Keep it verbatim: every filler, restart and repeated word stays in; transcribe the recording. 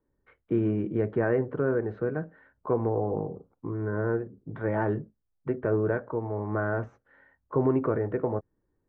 y, y aquí adentro de Venezuela como una real dictadura como más común y corriente como